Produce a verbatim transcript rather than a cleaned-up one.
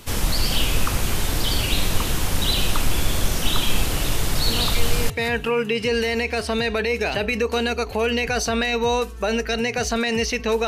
Petrol diesel लेने का समय बढ़ेगा, सभी दुकानों का खोलने का समय वो बंद करने का समय निश्चित होगा।